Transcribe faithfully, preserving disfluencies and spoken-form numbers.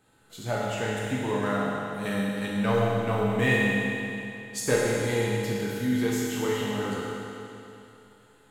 just having strange people around, and, and no no men stepping in to diffuse that situation where there's a